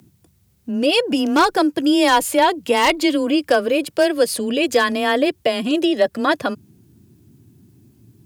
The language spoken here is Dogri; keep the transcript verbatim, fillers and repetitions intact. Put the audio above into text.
में बीमा कंपनियें आसेआ गैर जरूरी कवरेज पर वसूले जाने आह्‌ले पैहें दी रकमा थमां